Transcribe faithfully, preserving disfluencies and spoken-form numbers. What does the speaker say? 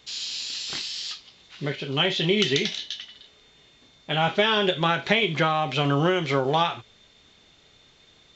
Makes it nice and easy. And I found that my paint jobs on the rims are a lot